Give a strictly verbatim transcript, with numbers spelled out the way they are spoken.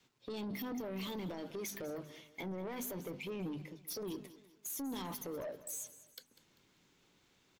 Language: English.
He encountered Hannibal Gisco and the rest of the Punic fleet soon afterwards.